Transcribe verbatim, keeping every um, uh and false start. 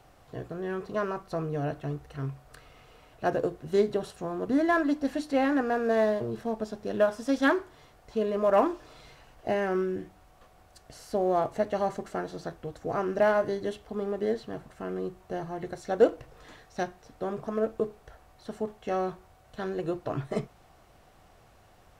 Utan det är någonting annat som gör att jag inte kan ladda upp videos från mobilen. Lite frustrerande, men eh, vi får hoppas att det löser sig sen till imorgon. Um, så för att jag har fortfarande som sagt då två andra videos på min mobil som jag fortfarande inte har lyckats ladda upp. Så att de kommer upp så fort jag kan lägga upp dem.